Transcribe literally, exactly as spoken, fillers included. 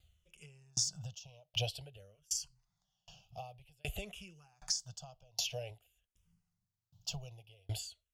is the champ, Justin Medeiros, uh, because I think he lacks the top-end strength to win the games.